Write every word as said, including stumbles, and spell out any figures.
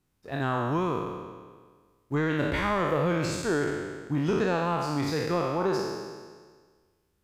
and our world, where in the power of the Holy Spirit, we look at our lives and we say, God, what is it?